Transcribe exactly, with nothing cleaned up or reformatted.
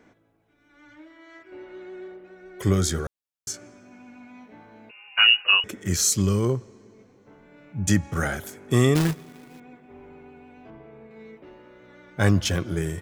Close your eyes. Take a slow, deep breath in and gently